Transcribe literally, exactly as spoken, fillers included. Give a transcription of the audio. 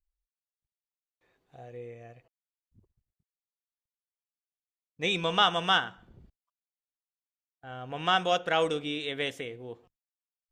अरे यार, नहीं, मम्मा मम्मा। हाँ, मम्मा बहुत प्राउड होगी ए, वैसे वो।